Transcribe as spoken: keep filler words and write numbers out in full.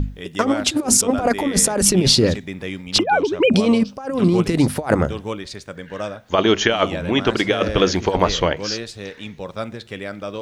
A motivação para começar a se mexer. Thiago Meneghini para o Inter Informa. Valeu, Thiago. Muito obrigado pelas informações.